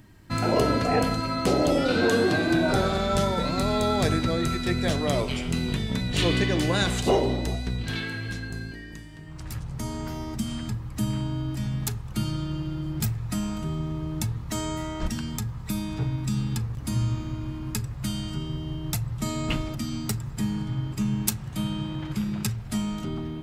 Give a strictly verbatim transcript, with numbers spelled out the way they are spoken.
Oh, I didn't know you could take that route. So take a left.